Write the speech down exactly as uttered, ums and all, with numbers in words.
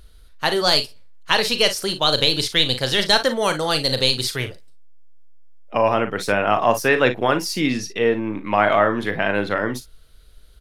How do, like, how does she get sleep while the baby's screaming? Because there's nothing more annoying than a baby screaming. Oh, one hundred percent. I'll say, like, once he's in my arms or Hannah's arms,